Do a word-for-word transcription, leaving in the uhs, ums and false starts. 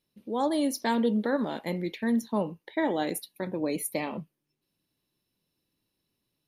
Wally is found in Burma and returns home, paralyzed from the waist down.